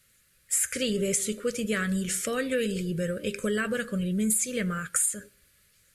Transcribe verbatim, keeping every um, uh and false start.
Scrive sui quotidiani Il Foglio e Libero e collabora con il mensile Max.